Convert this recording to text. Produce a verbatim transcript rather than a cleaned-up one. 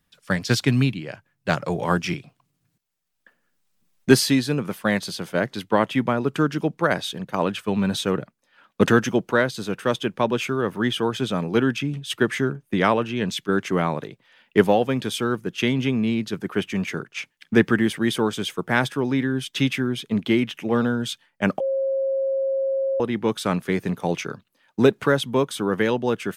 franciscan media dot org. This season of The Francis Effect is brought to you by Liturgical Press in Collegeville, Minnesota. Liturgical Press is a trusted publisher of resources on liturgy, scripture, theology, and spirituality, evolving to serve the changing needs of the Christian church. They produce resources for pastoral leaders, teachers, engaged learners, and quality books on faith and culture. Lit Press books are available at your